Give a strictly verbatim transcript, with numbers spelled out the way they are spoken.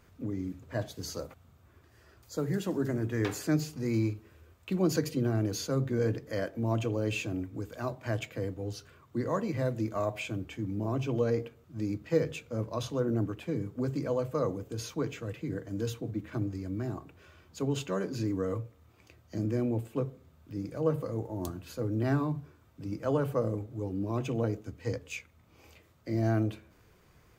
we patch this up. So here's what we're going to do. Since the Q one sixty-nine is so good at modulation without patch cables, we already have the option to modulate the pitch of oscillator number two with the L F O, with this switch right here, and this will become the amount. So we'll start at zero, and then we'll flip the L F O on. So now the L F O will modulate the pitch. And